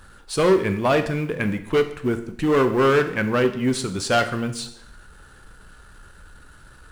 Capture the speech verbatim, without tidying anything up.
So, enlightened and equipped with the pure word and right use of the sacraments,